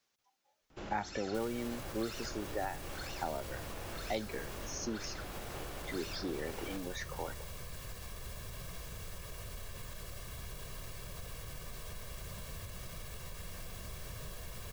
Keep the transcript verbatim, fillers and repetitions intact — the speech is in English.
After William Rufus's death, however, Edgar ceased to appear at the English court.